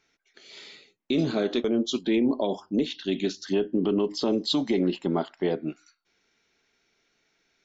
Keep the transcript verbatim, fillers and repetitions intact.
Inhalte können zudem auch nicht registrierten Benutzern zugänglich gemacht werden.